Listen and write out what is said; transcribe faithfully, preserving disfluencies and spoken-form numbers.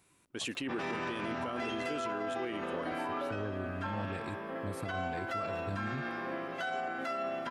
Mister T-Bird went in and found that his visitor was waiting for him. بسبب إنه لقيت مثلا لقيت واقف جنبي